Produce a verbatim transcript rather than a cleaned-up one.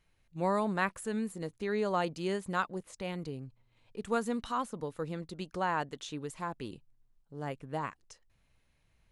Moral maxims and ethereal ideas notwithstanding, it was impossible for him to be glad that she was happy. Like that.